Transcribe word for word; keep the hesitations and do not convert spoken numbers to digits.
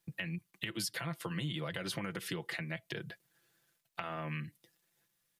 and it was kind of for me, like, I just wanted to feel connected. Um,